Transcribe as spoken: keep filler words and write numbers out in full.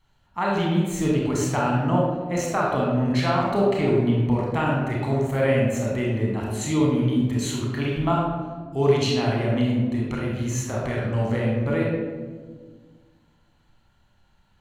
All'inizio di quest'anno è stato annunciato che un'importante conferenza delle Nazioni Unite sul clima, originariamente prevista per novembre,